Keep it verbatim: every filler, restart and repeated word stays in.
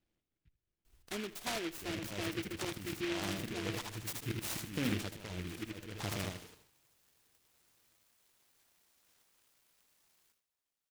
I'm entirely satisfied with the work you're doing tonight.